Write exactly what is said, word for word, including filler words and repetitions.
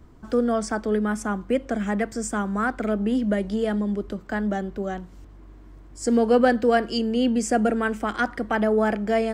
nol satu lima Sampit terhadap sesama, terlebih bagi yang membutuhkan bantuan. Semoga bantuan ini bisa bermanfaat kepada warga yang